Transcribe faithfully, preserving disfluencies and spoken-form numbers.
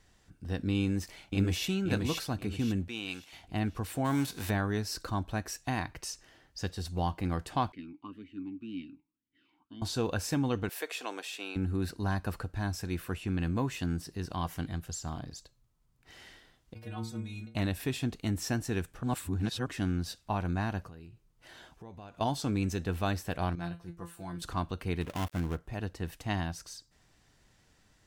That means a machine that looks like a human being and performs various complex acts, such as walking or talking, of a human being. Also, a similar but fictional machine whose lack of capacity for human emotions is often emphasized. It can also mean an efficient, insensitive person who instructions automatically. Robot also means a device that automatically performs complicated, often repetitive tasks.